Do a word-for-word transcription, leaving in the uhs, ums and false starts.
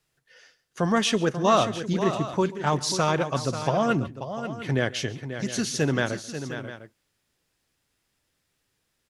From Russia with Love, even if you put outside of the Bond connection, it's a cinematic.